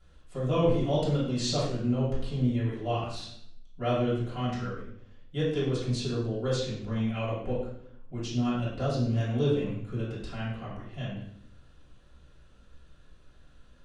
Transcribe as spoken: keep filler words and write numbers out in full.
For though he ultimately suffered no pecuniary loss, rather the contrary, yet there was considerable risk in bringing out a book which not a dozen men living could at the time comprehend.